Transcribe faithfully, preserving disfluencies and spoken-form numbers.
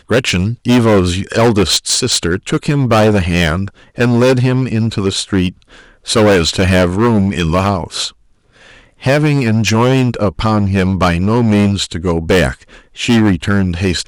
Gretchen, Ivo's eldest sister, took him by the hand and led him into the street so as to have room in the house. Having enjoined upon him by no means to go back, she returned hastily.